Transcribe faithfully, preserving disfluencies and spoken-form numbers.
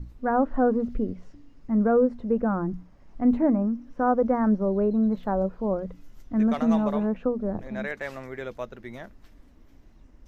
Ralph held his peace, and rose to be gone, and turning, saw the damsel wading the shallow ford, and looking over her shoulder at him.